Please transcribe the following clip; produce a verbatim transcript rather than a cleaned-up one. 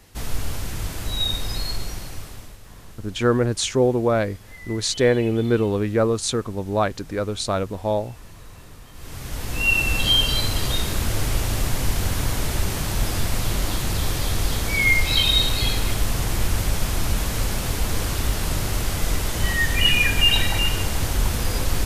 But the German had strolled away and was standing in the middle of a yellow circle of light at the other side of the hall.